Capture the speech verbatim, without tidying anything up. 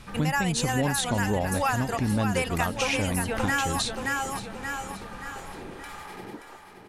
When things have once gone wrong, they cannot be mended without showing patches.